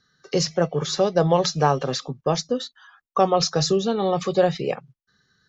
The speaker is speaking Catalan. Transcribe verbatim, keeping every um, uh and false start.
És precursor de molts d'altres compostos com els que s'usen en la fotografia.